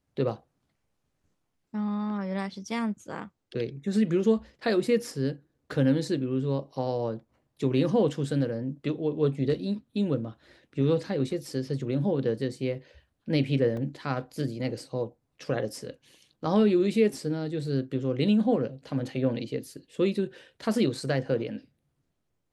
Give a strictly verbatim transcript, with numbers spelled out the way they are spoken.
对吧？哦，原来是这样子啊。对，就是比如说，它有一些词可能是，比如说，哦，九零后出生的人，比如我我举的英英文嘛，比如说它有些词是九零后的这些那批的人他自己那个时候出来的词，然后有一些词呢，就是比如说零零后的他们才用的一些词，所以就它是有时代特点的。